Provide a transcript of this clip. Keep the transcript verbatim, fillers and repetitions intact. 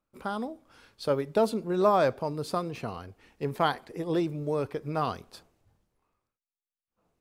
panel, so it doesn't rely upon the sunshine. In fact, it'll even work at night.